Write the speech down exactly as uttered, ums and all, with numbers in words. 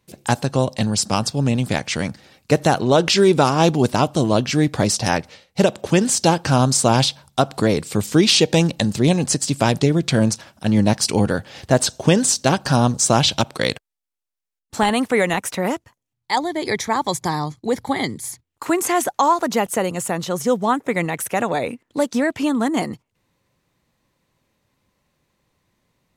ethical, and responsible manufacturing. Get that luxury vibe without the luxury price tag. Hit up quince.com slash upgrade for free shipping and three sixty-five day returns on your next order. That's quince.com slash upgrade. Planning for your next trip? Elevate your travel style with Quince. Quince has all the jet-setting essentials you'll want for your next getaway, like European linen,